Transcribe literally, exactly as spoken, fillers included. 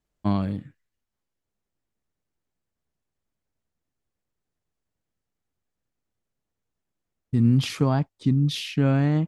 Rồi. Chính xác, chính xác.